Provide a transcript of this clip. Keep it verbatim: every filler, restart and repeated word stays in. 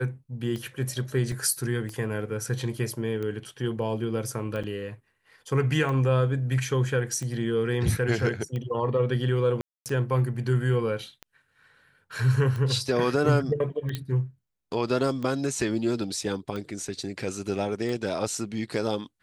Bir ekiple Triple H'ci kıstırıyor bir kenarda. Saçını kesmeye böyle tutuyor, bağlıyorlar sandalyeye. Sonra bir anda abi Big Show şarkısı giriyor. Rey Mysterio şarkısı giriyor. Arda arda geliyorlar. C M Punk'ı bir dövüyorlar. İşte o Çok dönem rahatlamıştım. o dönem ben de seviniyordum C M Punk'ın saçını kazıdılar diye de asıl büyük adam